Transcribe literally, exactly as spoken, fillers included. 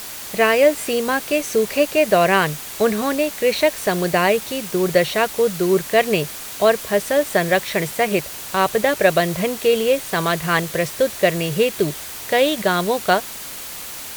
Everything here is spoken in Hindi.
रायलसीमा के सूखे के दौरान, उन्होंने कृषक समुदाय की दुर्दशा को दूर करने और फसल संरक्षण सहित आपदा प्रबंधन के लिए समाधान प्रस्तुत करने हेतु कई गाँवों का